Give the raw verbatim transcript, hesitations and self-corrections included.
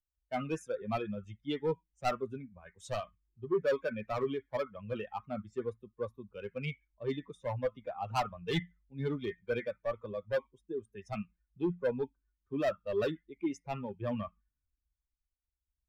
कांग्रेस र एमाले नजिकिएको सार्वजनिक भएको छ। दुवै दलका नेताहरूले फरक ढंगले आफ्ना विषयवस्तु प्रस्तुत गरे पनि अहिलेको सहमतिका आधार भन्दै उनीहरूले गरेका तर्क लगभग उस्तै उस्तै छन्। दुई प्रमुख ठूला दललाई एकै स्थानमा उभ्याउन